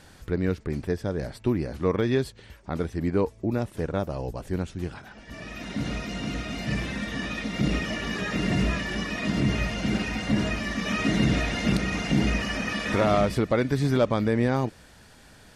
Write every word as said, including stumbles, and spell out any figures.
Premios Princesa de Asturias. Los Reyes han recibido una cerrada ovación a su llegada. Tras el paréntesis de la pandemia,